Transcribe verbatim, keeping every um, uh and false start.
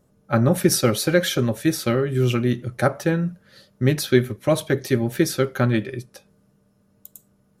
An officer selection officer, usually a captain, meets with a prospective officer candidate.